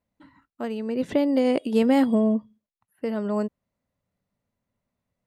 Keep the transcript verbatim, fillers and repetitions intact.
और ये मेरी फ्रेंड है, ये मैं हूँ। फिर हम लोगों ने